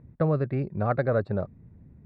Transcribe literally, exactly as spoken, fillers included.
మొట్టమొదటి నాటక రచన